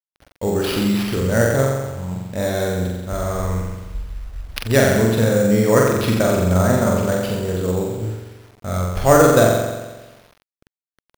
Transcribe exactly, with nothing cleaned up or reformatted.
overseas to America. Mm-hmm. And um, yeah, I moved to New York in two thousand nine. I was nineteen years old. Uh, part of that